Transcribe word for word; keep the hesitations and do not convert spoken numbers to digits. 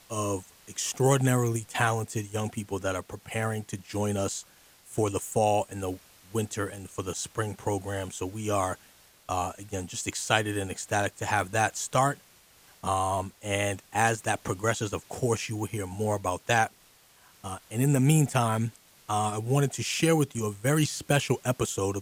of extraordinarily talented young people that are preparing to join us for the fall and the winter and for the spring program. So we are, uh, again, just excited and ecstatic to have that start. Um, and as that progresses, of course, you will hear more about that. Uh, and in the meantime, uh, I wanted to share with you a very special episode of